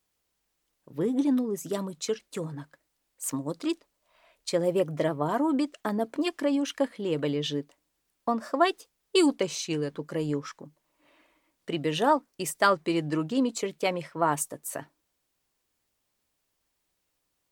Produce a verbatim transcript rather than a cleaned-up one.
Выглянул из ямы чертенок. Смотрит. Человек дрова рубит, а на пне краюшка хлеба лежит. Он хвать и утащил эту краюшку. Прибежал и стал перед другими чертями хвастаться.